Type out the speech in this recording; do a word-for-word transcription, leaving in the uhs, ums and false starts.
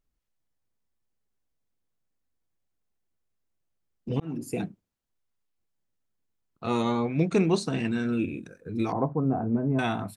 مهندس يعني. آه ممكن، بص يعني ال- اللي اعرفه ان المانيا